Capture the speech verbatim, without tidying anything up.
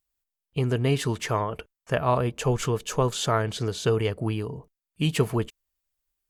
In the natal chart, there are a total of twelve signs in the zodiac wheel, each of which